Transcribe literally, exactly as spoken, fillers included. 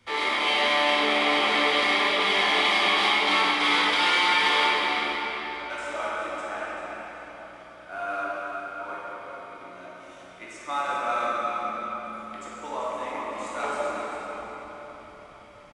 kind of